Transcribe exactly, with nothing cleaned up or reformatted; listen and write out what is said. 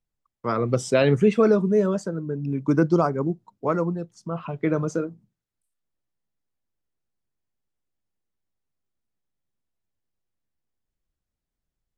فعلا. بس يعني مفيش ولا اغنيه مثلا من الجداد دول عجبوك، ولا اغنيه بتسمعها كده مثلا؟